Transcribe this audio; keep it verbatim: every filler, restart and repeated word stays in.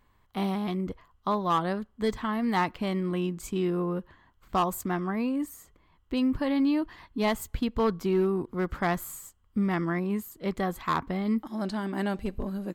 And a lot of the time that can lead to false memories being put in you. Yes, people do repress memories. It does happen all the time. I know people who've